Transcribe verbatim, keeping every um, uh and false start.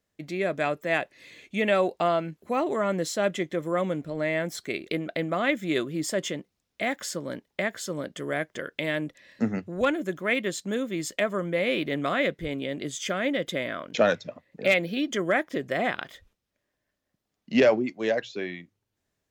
idea about that. You know, um, while we're on the subject of Roman Polanski, in in my view, he's such an excellent, excellent director. And mm-hmm. one of the greatest movies ever made, in my opinion, is Chinatown. Chinatown. Yeah. And he directed that. Yeah, we, we actually